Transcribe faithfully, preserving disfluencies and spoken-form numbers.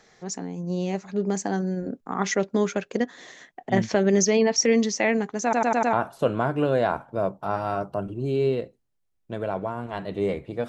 مثلًا يعني في حدود مثلًا عشرة، اتناشر كده.อืآآ،ม فبالنسبة لي نفس range سعر النكنسة. อ่ะส่วนมากเลยอ่ะแบบอ่าตอนที่พี่ในเวลาว่างงานอดิเรกพี่ก็